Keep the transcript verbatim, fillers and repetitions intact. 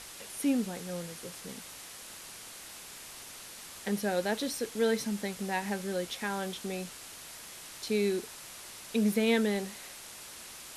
it seems like no one is listening. And so that's just really something that has really challenged me to examine